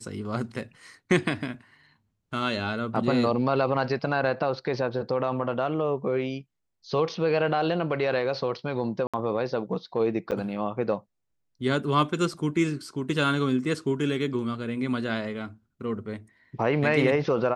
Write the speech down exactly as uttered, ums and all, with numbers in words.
सही बात है। हाँ यार, अब अपन मुझे। नॉर्मल अपना जितना रहता है उसके हिसाब से थोड़ा मोटा डाल लो, कोई शॉर्ट्स वगैरह डाल लेना, बढ़िया रहेगा। शॉर्ट्स में घूमते वहां पे भाई सब कुछ, कोई दिक्कत नहीं है वहां पे तो। यार वहां पे तो स्कूटी स्कूटी चलाने को मिलती है, स्कूटी लेके घूमा करेंगे, मजा आएगा रोड पे। भाई है मैं कि नहीं? यही सोच रहा